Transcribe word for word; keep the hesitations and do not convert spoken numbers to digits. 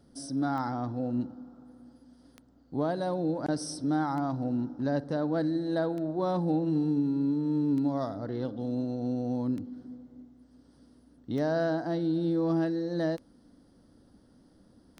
أسمعهم ولو أسمعهم لتولوا وهم معرضون يا أيها الذين